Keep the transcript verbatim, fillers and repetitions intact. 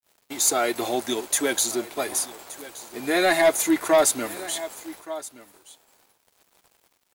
each side to hold the two X's in place. And then I have three cross members.